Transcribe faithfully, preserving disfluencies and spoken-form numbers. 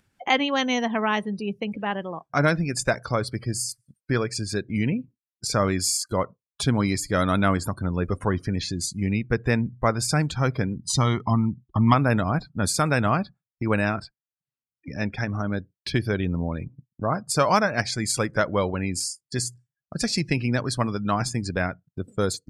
anywhere near the horizon? Do you think about it a lot? I don't think it's that close because Felix is at uni, so he's got two more years to go, and I know he's not going to leave before he finishes uni. But then by the same token, so on, on Monday night, no, Sunday night, he went out and came home at two thirty in the morning, right? So I don't actually sleep that well when he's just – I was actually thinking that was one of the nice things about the first